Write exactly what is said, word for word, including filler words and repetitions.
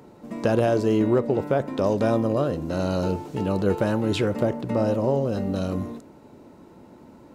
That has a ripple effect all down the line. Uh, you know, their families are affected by it all, and um,